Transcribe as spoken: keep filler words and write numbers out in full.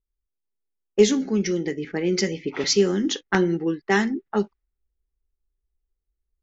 És un conjunt de diferents edificacions envoltant el coll.